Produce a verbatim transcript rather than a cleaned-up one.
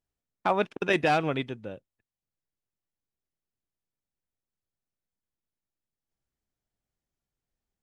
How much were they down when he did that?